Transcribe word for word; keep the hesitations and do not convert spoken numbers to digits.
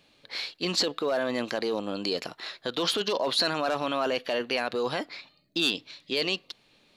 इन सब के बारे में जानकारी उन्होंने दिया था। तो दोस्तों जो ऑप्शन हमारा होने वाला है करेक्ट यहाँ पे वो है ए, यानी